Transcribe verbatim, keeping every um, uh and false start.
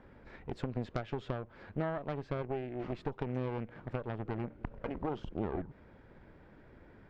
it's something special. So no, like I said, we we stuck in there, and I thought that was brilliant. And it was, you know,